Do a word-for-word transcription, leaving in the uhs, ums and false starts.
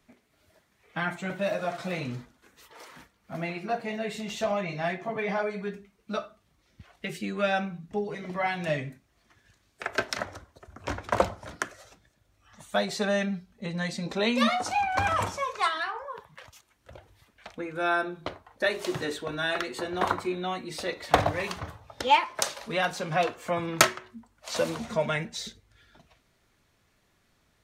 after a bit of a clean. I mean, he's looking nice and shiny now, probably how he would look if you um, bought him brand new. The face of him is nice and clean. Don't turn upside down. We've um, dated this one now, and it's a nineteen ninety-six, Henry. Yep. We had some help from some comments.